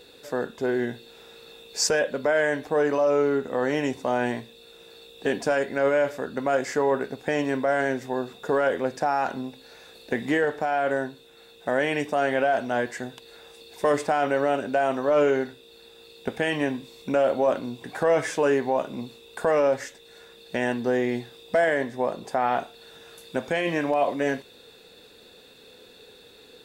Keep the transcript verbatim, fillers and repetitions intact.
For it to set the bearing preload or anything, didn't take no effort to make sure that the pinion bearings were correctly tightened, the gear pattern, or anything of that nature. First time they run it down the road, the pinion nut wasn't, the crush sleeve wasn't crushed, and the bearings wasn't tight. The pinion walked in